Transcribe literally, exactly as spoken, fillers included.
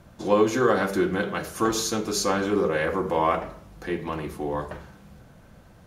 Disclosure, I have to admit, my first synthesizer that I ever bought, paid money for,